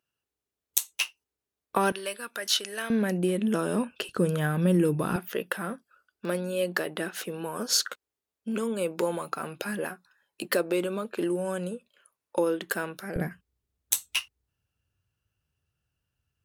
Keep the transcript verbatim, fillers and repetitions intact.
Ot lega pa cilam madit loyo ki kunyanga me lobo Africa ma nyinge Gaddafi Mosque nongo i boma Kampala i kabedo ma kilwongo ni Old Kampala.